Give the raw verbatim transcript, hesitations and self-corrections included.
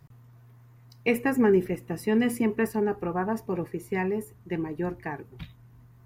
Estas manifestaciones siempre son aprobadas por oficiales de mayor cargo.